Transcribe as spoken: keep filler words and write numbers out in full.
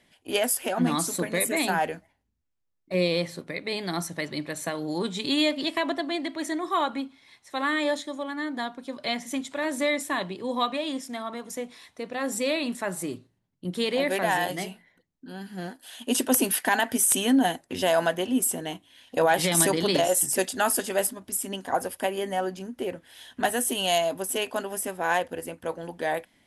E é realmente Nossa, super super bem. necessário. É, super bem, nossa, faz bem pra saúde e, e acaba também depois sendo hobby. Você fala, ah, eu acho que eu vou lá nadar, porque é, você sente prazer, sabe? O hobby é isso, né? O hobby é você ter prazer em fazer, em É querer fazer, né? verdade. Uhum. E tipo assim, ficar na piscina já é uma delícia, né? Eu acho Já é que uma se eu pudesse, delícia. se eu, ti- nossa, se eu tivesse uma piscina em casa, eu ficaria nela o dia inteiro. Mas assim, é, você quando você vai, por exemplo, para algum lugar